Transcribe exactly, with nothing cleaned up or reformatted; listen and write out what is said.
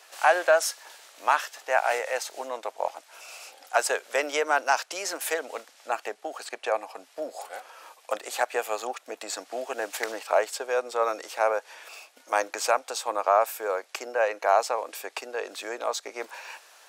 All das macht der I S ununterbrochen. Also wenn jemand nach diesem Film und nach dem Buch, es gibt ja auch noch ein Buch, ja. Und ich habe ja versucht, mit diesem Buch und dem Film nicht reich zu werden, sondern ich habe mein gesamtes Honorar für Kinder in Gaza und für Kinder in Syrien ausgegeben.